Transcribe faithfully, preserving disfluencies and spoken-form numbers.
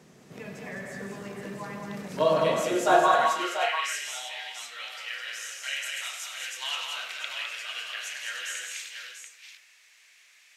Well, okay, suicide bomber, suicide bomber.